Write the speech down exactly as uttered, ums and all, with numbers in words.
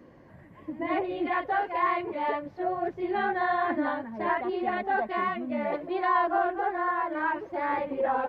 Meghívjatok engem, Sószilonának, csak hívjatok engem, virágon vonának, szájvirág.